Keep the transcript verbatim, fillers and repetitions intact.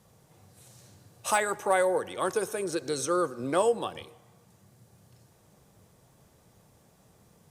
higher priority? Aren't there things that deserve no money?